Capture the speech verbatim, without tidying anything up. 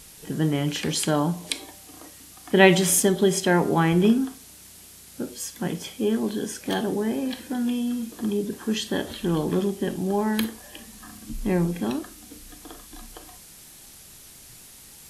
of an inch or so, that I just simply start winding. Oops, my tail just got away from me. I need to push that through a little bit more. There we go.